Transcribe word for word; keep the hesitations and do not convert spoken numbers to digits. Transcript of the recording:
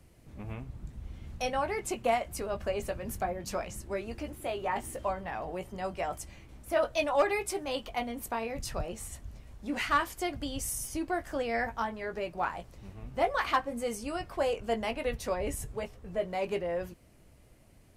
Mm-hmm. In order to get to a place of inspired choice where you can say yes or no with no guilt. So in order to make an inspired choice, you have to be super clear on your big why. Mm-hmm. Then what happens is you equate the negative choice with the negative.